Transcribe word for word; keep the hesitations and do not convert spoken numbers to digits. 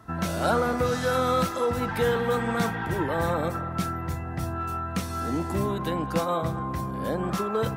Älä nojaa ovikellona pulaan, kun kuitenkaan en tule